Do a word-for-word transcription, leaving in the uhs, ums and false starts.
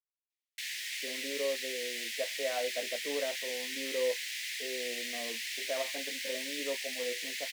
que un libro de, ya sea de caricaturas o un libro eh, no, que sea bastante entretenido como de ciencia